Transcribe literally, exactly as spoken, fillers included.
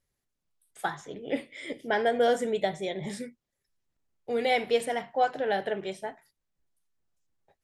Fácil. Mandando dos invitaciones. Una empieza a las cuatro, la otra empieza